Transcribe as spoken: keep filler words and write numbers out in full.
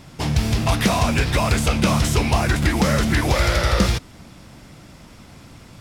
A con and goddess undocked, so miners beware, beware.